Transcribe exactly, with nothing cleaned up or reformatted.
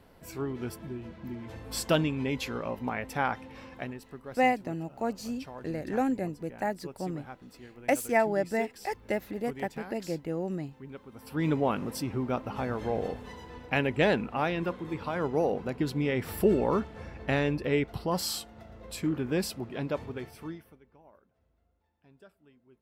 through the, the, the stunning nature of my attack and is progressing to a, a charging attack once again. So let's see what happens here with another two d six for the attacks. We end up with a three to one. Let's see who got the higher roll. And again, I end up with the higher roll. That gives me a four, and a plus two to this will end up with a three for the guard. And definitely with